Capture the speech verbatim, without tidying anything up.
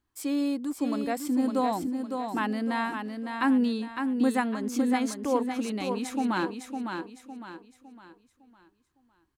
एसे दुखु मोनगासिनो दं मानोना आंनि मोजां मोनसिननाय स्ट'र खुलिनायनि समा